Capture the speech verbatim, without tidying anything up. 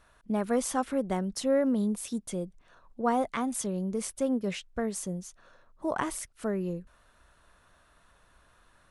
Never suffer them to remain seated while answering distinguished persons who ask for you.